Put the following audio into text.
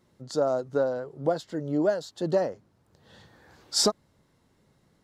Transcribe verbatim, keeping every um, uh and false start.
uh, the western U S today. Some